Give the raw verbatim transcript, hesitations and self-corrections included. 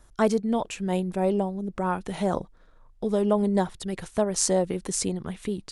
I did not remain very long on the brow of the hill, although long enough to make a thorough survey of the scene at my feet.